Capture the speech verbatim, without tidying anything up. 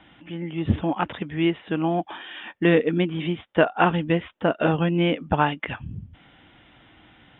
lui sont attribués selon le médiéviste arabiste René Brague.